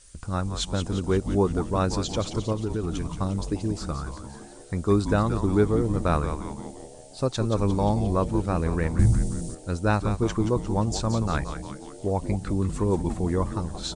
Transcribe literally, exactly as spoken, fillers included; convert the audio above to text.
Time was spent in the great wood that rises just above the village and climbs the hillside, and goes down to the river in the valley. Such another long, lovely valley, Raymond, as that on which we looked one summer night, walking to and fro before your house.